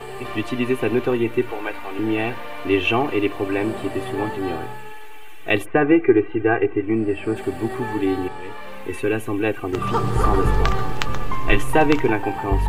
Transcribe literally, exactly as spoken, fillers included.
et d'utiliser sa notoriété pour mettre en lumière les gens et les problèmes qui étaient souvent ignorés. Elle savait que le sida était l'une des choses que beaucoup voulaient ignorer, et cela semblait être un défi sans espoir. Elle savait que l'incompréhension